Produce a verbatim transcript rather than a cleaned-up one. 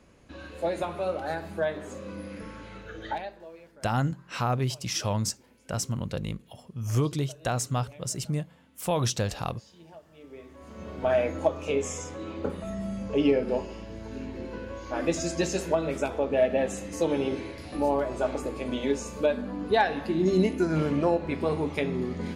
For example, I have friends. I have lawyer friends. Dann habe ich die Chance, dass mein Unternehmen auch wirklich das macht, was ich mir vorgestellt habe. My court case a year ago. Uh, this is this is one example. There, there's so many more examples that can be used. But yeah, you, can, you need to know people who can